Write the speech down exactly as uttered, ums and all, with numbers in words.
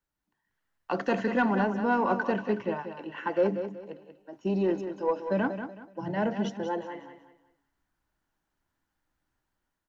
اكتر فكرة مناسبة واكتر فكرة الحاجات الماتيريالز متوفرة وهنعرف نشتغلها يعني.